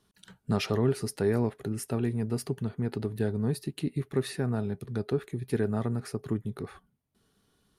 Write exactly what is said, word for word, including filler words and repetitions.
Наша роль состояла в предоставлении доступных методов диагностики и в профессиональной подготовке ветеринарных сотрудников.